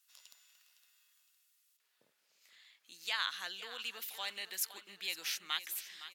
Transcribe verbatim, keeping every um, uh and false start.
Ja, hallo liebe Freunde des guten Biergeschmacks.